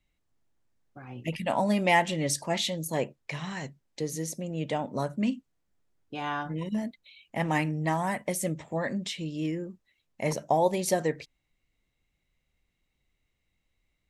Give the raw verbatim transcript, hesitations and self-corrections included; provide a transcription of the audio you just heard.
Right. I can only imagine his questions like, God, does this mean you don't love me? Yeah. God, am I not as important to you as all these other people?